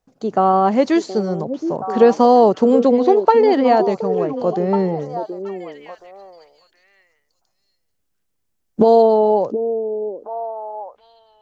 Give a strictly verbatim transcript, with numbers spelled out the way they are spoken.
기가 해줄 수는 없어. 그래서 종종 손빨래를 해야 될 경우가 있거든. 뭐